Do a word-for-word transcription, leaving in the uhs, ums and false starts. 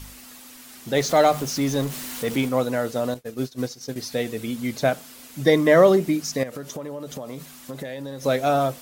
They start off the season, they beat Northern Arizona, they lose to Mississippi State, they beat U T E P. They narrowly beat Stanford, twenty-one to twenty. Okay, and then it's like, uh,